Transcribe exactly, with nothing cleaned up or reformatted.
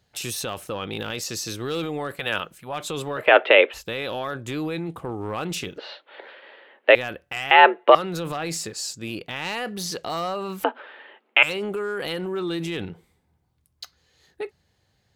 yourself, though. I mean, ISIS has really been working out. If you watch those workout tapes, they are doing crunches. They got ab buns of ISIS, the abs of anger and religion.